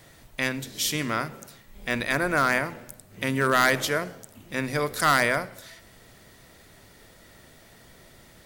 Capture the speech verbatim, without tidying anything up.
and Shema, and Ananiah, and Urijah, and Hilkiah,